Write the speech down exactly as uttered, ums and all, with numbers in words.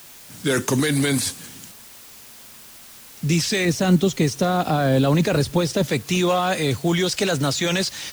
their commitment. Dice Santos que esta, uh, la única respuesta efectiva, eh, Julio, es que las naciones